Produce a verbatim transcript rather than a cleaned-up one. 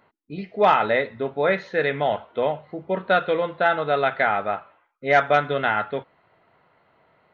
il quale, dopo essere morto, fu portato lontano dalla cava e abbandonato